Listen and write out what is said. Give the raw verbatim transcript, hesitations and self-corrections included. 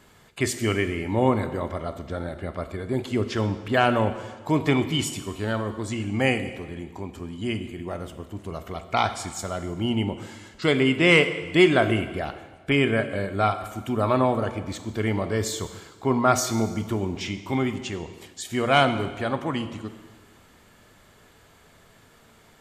che sfioreremo, ne abbiamo parlato già nella prima parte di Radio Anch'io. C'è un piano contenutistico, chiamiamolo così, il merito dell'incontro di ieri, che riguarda soprattutto la flat tax, il salario minimo, cioè le idee della Lega per eh, la futura manovra, che discuteremo adesso con Massimo Bitonci, come vi dicevo, sfiorando il piano politico.